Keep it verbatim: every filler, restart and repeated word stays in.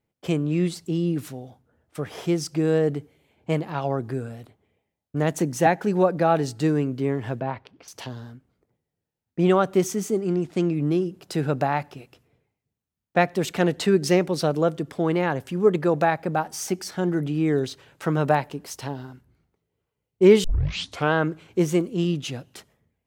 can use evil for His good and our good. And that's exactly what God is doing during Habakkuk's time. But you know what? This isn't anything unique to Habakkuk. In fact, there's kind of two examples I'd love to point out. If you were to go back about six hundred years from Habakkuk's time, Israel's time is in Egypt.